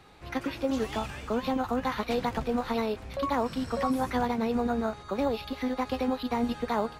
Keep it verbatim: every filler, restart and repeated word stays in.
比較してみると、後者の方が派生がとても早い。月が大きいことには変わらないものの、これを意識するだけでも被弾率が大き